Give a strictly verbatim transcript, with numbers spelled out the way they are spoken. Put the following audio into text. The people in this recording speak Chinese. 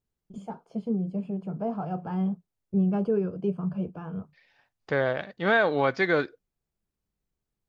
你想，其实你就是准备好要搬，你应该就有地方可以搬了。对，因为我这个